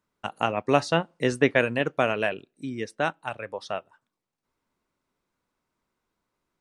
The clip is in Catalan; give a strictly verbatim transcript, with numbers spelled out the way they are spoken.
A la plaça és de carener paral·lel i està arrebossada.